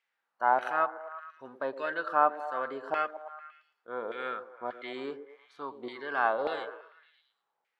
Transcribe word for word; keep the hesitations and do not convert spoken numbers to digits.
ตาครับผมไปก่อนเด้อครับสวัสดีครับเออเออหวัดดีโชคดีเด้อล่ะเอ้ย